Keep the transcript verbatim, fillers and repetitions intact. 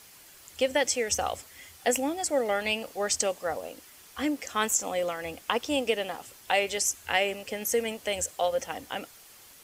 Give that to yourself. As long as we're learning, we're still growing. I'm constantly learning. I can't get enough. I just, I'm consuming things all the time. I'm